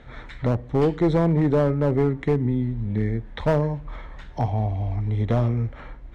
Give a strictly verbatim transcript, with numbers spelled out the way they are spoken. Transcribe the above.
Dapò che son Nidal, na vel che mi ne tra. Oh, Nidal,